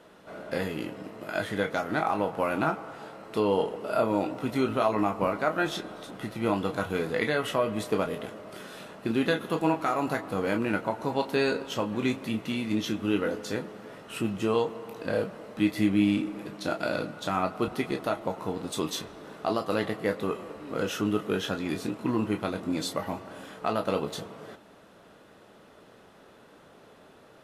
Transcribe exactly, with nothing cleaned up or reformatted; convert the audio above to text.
এই সেটার কারণে আলো পড়ে না। তো এবং পৃথিবীর উপরে আলো না পড়ার কারণে পৃথিবী অন্ধকার হয়ে যায়, এটা সবাই বুঝতে পারে এটা। কিন্তু এটার তো কোনো কারণ থাকতে হবে, এমনি না। কক্ষপথে সবগুলি তিনটি জিনিসই ঘুরে বেড়াচ্ছে, সূর্য, পৃথিবী, চাঁদ, প্রত্যেকে তার কক্ষপথে চলছে। আল্লাহ তাআলা এটাকে এত সুন্দর করে সাজিয়ে দিয়েছেন। কুল্লুন ফি ফালাকিন ইয়াসবাহুন, আল্লাহ তাআলা বলছেন।